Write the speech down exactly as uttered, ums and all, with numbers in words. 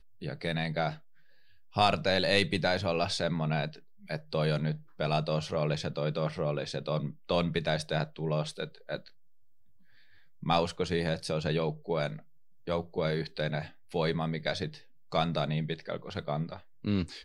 ja kenenkään harteilla ei pitäisi olla semmoinen, että, että toi on nyt pelaa tuossa roolissa ja toi tuossa roolissa ja ton, ton pitäisi tehdä tulosta. Et, et mä uskon siihen, että se on se joukkueen, joukkueen yhteinen voima, mikä sit kantaa niin pitkällä kuin se kantaa. Mm.